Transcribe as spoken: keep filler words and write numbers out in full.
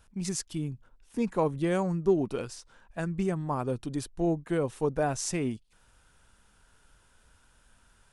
Missus King, think of your own daughters, and be a mother to this poor girl for their sake.